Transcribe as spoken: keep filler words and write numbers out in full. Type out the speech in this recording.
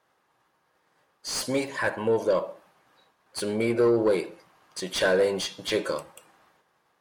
Smith had moved up to middleweight to challenge Jacob.